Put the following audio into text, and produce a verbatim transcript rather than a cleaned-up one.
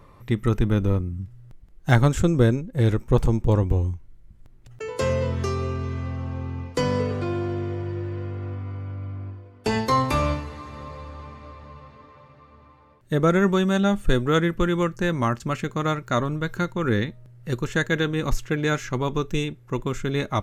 একটি প্রতিবেদন। এখন শুনবেন এর প্রথম পর্ব। এবারের বইমেলা ফেব্রুয়ারির পরিবর্তে মার্চ মাসে করার কারণ ব্যাখ্যা করে একুশে একাডেমি অস্ট্রেলিয়ার সভাপতি প্রকৌশলী